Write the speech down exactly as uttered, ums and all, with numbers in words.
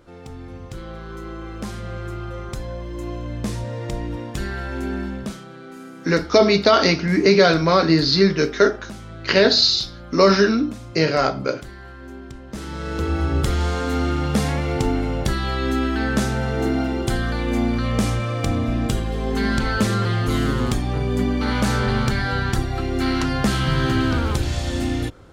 Le comitat inclut également les îles de Kirk, Cres, Logen et Rab.